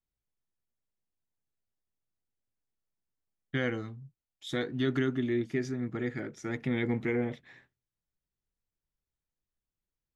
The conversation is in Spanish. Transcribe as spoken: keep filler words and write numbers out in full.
Claro, o sea, yo creo que le dije eso a mi pareja, sabes que me voy a comprar